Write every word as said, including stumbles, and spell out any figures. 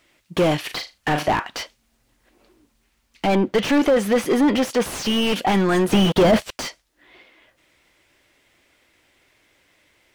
gift of that. And the truth is, this isn't just a Steve and Lindsay gift.